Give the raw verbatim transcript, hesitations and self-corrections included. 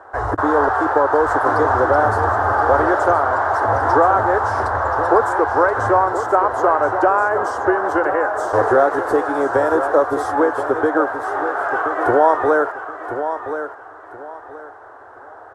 To be able to keep Barbosa from getting to the basket. Plenty of time. Dragic puts the brakes on, stops on a dime, spins and hits. Well, Dragic taking advantage of the switch, the bigger DeJuan Blair. DeJuan Blair.